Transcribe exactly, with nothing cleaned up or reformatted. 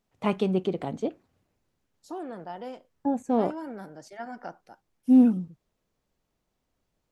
体験できる感じ。そうなんだ、あれそうそう台湾なんだ、知らなかった。うん